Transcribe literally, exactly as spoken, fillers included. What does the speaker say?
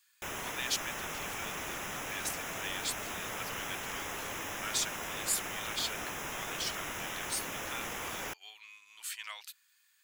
Qual é a expectativa do P S D para este ano eleitoral? Acha que podem subir? Acha que podem chegar a um alcance limitado? Ou no final de